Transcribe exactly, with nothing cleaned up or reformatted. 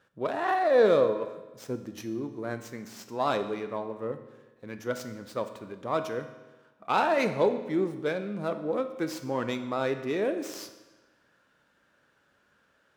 "Well," said the Jew, glancing slyly at Oliver and addressing himself to the Dodger, "I hope you've been at work this morning, my dears."